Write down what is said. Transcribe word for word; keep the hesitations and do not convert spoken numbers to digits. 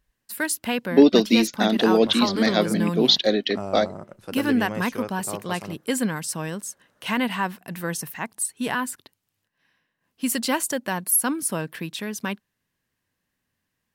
First paper, Both of these anthologies may have been ghost-edited by... Given that microplastic likely is in our soils, can it have adverse effects, he asked. He suggested that some soil creatures might